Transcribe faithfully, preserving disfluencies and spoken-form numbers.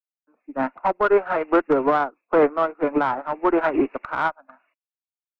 สินะเขาบ่ได้ให้เบิดแบบว่าแขวงน้อยแขวงหลายเขาบ่ได้ให้เอกภาพนะ